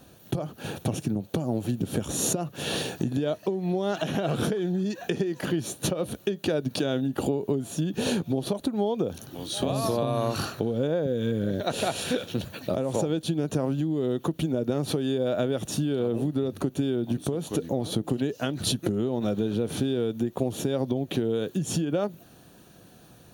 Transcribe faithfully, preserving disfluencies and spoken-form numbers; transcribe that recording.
pas, parce qu'ils n'ont pas envie de faire ça. Il y a au moins Rémi et Christophe et Cad qui a un micro aussi. Bonsoir tout le monde. Bonsoir. Ouais. Alors ça va être une interview euh, copinade, hein. Soyez avertis, euh, vous de l'autre côté euh, du on poste. Se on se connaît un petit peu. On a déjà fait euh, des concerts donc euh, ici et là.